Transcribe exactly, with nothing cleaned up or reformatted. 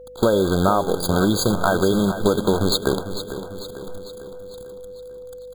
plays, and novels in recent Iranian political history.